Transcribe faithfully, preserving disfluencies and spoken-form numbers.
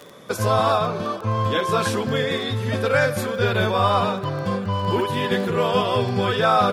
Як зашумить вітрець у дерева, у тілі кров моя